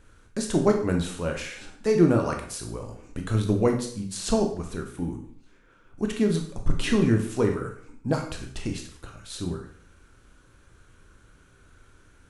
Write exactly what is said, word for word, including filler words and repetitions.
As to white men's flesh, they do not like it so well, because the whites eat salt with their food, which gives a peculiar flavor, not to the taste of connoisseur.